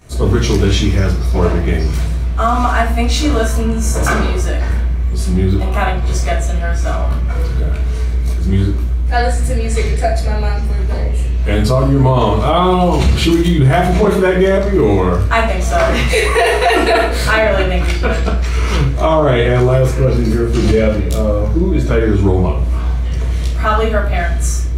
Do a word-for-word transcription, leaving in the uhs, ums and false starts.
What ritual does she has before every game? Um, I think she listens to music. Listen to music? And kind of just gets in her zone. Okay. Is music? I listen to music to touch my mom for days. And talk to your mom. Oh, should we give you half a point for that, Gabby, or? I think so. I really think we should. All right, and last question here for Gabby. Uh, who is Tiger's role model? Probably her parents.